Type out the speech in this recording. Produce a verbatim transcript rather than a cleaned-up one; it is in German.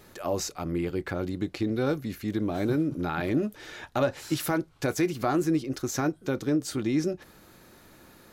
aus Amerika, liebe Kinder, wie viele meinen. Nein. Aber ich fand tatsächlich wahnsinnig interessant, da drin zu lesen,